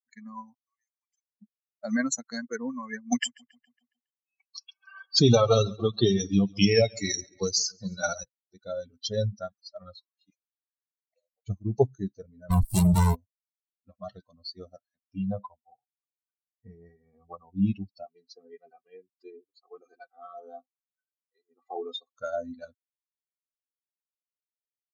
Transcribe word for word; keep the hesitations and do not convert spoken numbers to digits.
que no, al menos acá en Perú no había mucho. Sí, la verdad, yo creo que dio pie a que después en la década del ochenta empezaron a surgir muchos grupos que terminaron siendo los más reconocidos de Argentina, como eh, bueno, Virus también se me viene a la mente, Los Abuelos de la Nada, eh, Los Fabulosos Cadillacs.